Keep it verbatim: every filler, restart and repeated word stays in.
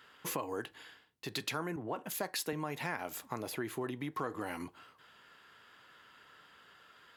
forward to determine what effects they might have on the three forty B program.